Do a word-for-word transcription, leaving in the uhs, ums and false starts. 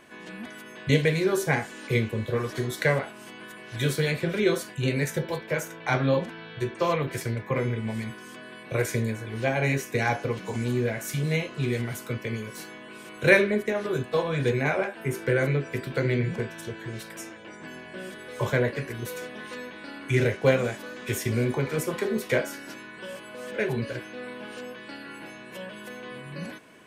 Bienvenidos a Encontró lo que buscaba. Yo soy Ángel Ríos y en este podcast hablo de todo lo que se me ocurre en el momento. Reseñas de lugares, teatro, comida, cine y demás contenidos. Realmente hablo de todo y de nada, esperando que tú también encuentres lo que buscas. Ojalá que te guste. Y recuerda que si no encuentras lo que buscas, pregunta.